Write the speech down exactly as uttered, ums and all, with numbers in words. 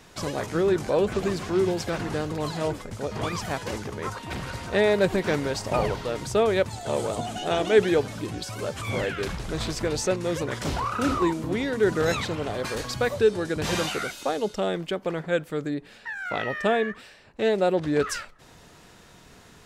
So I'm like, really, both of these brutals got me down to one health? Like, what, what is happening to me? And I think I missed all of them. So, yep, oh well. Uh, maybe you'll get used to that before I did. And she's going to send those in a completely weirder direction than I ever expected. We're going to hit them for the final time, jump on her head for the final time, and that'll be it.